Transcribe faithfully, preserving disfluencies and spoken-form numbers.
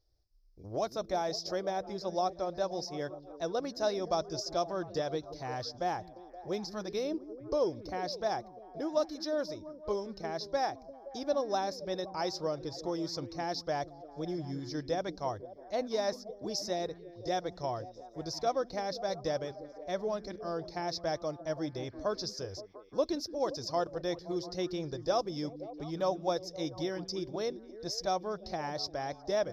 What's up guys, Trey Matthews of Locked On Devils here, and let me tell you about Discover Debit Cash Back. Wings for the game? Boom, cash back. New lucky jersey? Boom, cash back. Even a last-minute ice run can score you some cash back when you use your debit card. And yes, we said debit card. With Discover Cashback Debit, everyone can earn cash back on everyday purchases. Look, in sports, it's hard to predict who's taking the W, but you know what's a guaranteed win? Discover Cashback Debit.